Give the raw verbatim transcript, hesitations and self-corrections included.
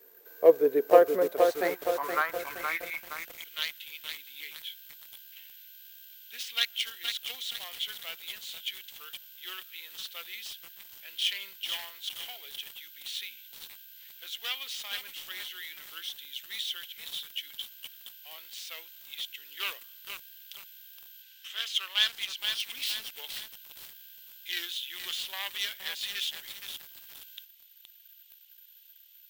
of the Department of State from nineteen ninety-nine to nineteen eighty-eight. This lecture is co-sponsored by the Institute for European Studies and Saint John's College at U B C, as well as Simon Fraser University's Research Institute on Southeastern Europe. Professor Lampe's most recent book is Yugoslavia as History.